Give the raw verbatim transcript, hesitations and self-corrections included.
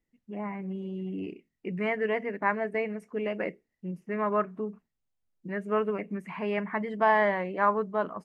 يعني الدنيا دلوقتي بقت عاملة ازاي، الناس كلها بقت مسلمة برضو، الناس برضو بقت مسيحية، محدش بقى يعبد بقى